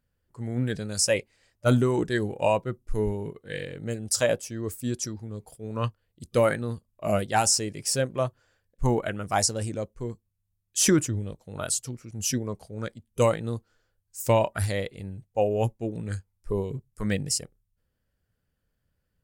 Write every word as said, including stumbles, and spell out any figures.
kommunen i den her sag, der lå det jo oppe på øh, mellem treogtyve og fireogtyve hundrede kroner i døgnet, og jeg har set eksempler på, at man faktisk har været helt op på syvogtyve hundrede kroner, altså to tusind syv hundrede kroner i døgnet, for at have en borger boende på, på Mændenes Hjem.